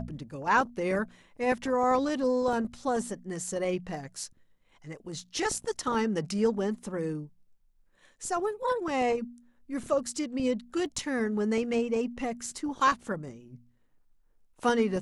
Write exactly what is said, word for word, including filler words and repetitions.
happened to go out there after our little unpleasantness at Apex, and it was just the time the deal went through. So in one way, your folks did me a good turn when they made Apex too hot for me. Funny to